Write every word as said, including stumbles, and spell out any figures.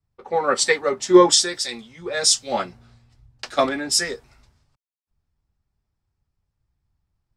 the corner of State Road two oh six and U S one. Come in and see it.